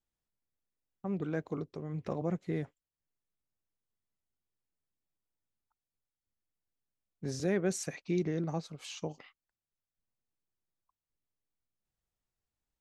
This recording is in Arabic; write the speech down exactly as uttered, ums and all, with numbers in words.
الحمد لله كله تمام. انت اخبارك ايه؟ ازاي بس؟ احكي لي ايه اللي حصل في الشغل.